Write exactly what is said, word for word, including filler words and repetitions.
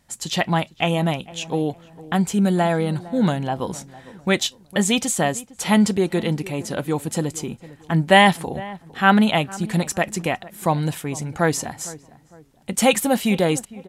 to check my A M H, or anti-Müllerian hormone levels, which Azita says tend to be a good indicator of your fertility, and therefore how many eggs you can expect to get from the freezing process. It takes them a few days